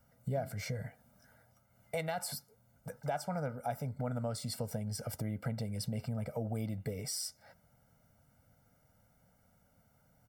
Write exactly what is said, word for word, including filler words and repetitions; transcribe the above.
Yeah, for sure. And that's that's one of the, I think one of the most useful things of three D printing is making like a weighted base.